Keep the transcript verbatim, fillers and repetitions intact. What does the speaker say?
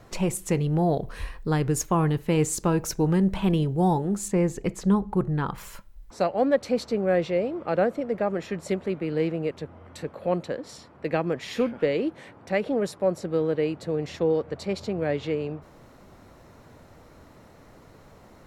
tests anymore. Labor's Foreign Affairs spokeswoman Penny Wong says it's not good enough. So on the testing regime, I don't think the government should simply be leaving it to, to Qantas. The government should be taking responsibility to ensure the testing regime